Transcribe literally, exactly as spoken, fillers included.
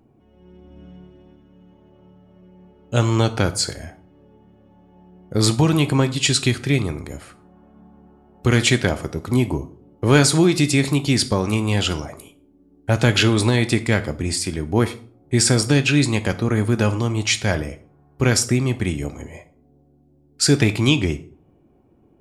Аннотация. Сборник магических тренингов. Прочитав эту книгу, вы освоите техники исполнения желаний, а также узнаете, как обрести любовь и создать жизнь, о которой вы давно мечтали, простыми приемами. С этой книгой